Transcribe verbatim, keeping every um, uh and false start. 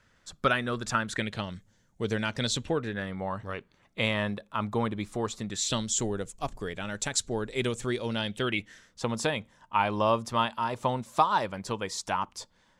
So, but I know the time's going to come where they're not going to support it anymore. Right. And I'm going to be forced into some sort of upgrade. On our text board, eight oh three oh nine three oh, someone's saying, I loved my iPhone five until they stopped